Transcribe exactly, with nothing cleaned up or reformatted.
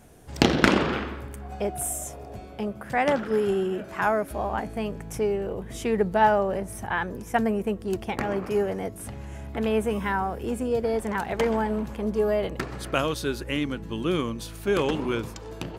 It's incredibly powerful, I think, to shoot a bow is um, something you think you can't really do, and it's amazing how easy it is and how everyone can do it. Spouses aim at balloons filled with